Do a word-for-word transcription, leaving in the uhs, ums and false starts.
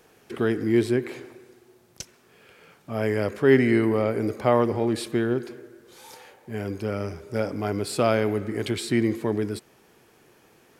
great music. I uh, pray to you uh, in the power of the Holy Spirit, and uh, that my Messiah would be interceding for me this